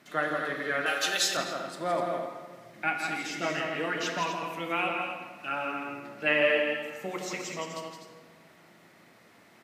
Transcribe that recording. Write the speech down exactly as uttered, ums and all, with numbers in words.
Great rugby video, that Chester as well. Absolutely stunning. The orange sparkle flew out. Um, they're four to six months